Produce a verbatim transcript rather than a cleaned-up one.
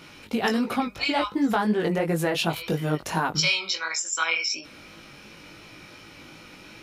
die einen kompletten Wandel in der Gesellschaft bewirkt haben.